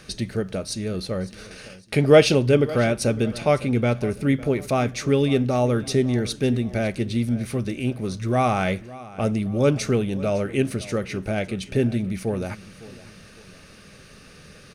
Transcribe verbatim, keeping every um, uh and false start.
decrypt dot co, sorry. Congressional Democrats have been talking about their three point five trillion dollars ten-year spending package even before the ink was dry on the one trillion dollars infrastructure package pending before the